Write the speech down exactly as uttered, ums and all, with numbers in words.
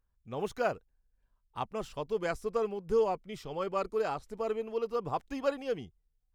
নমস্কার, আপনার শত ব্যস্ততার মধ্যেও আপনি সময় বার করে আসতে পারবেন বলে তো ভাবতেই পারিনি আমি!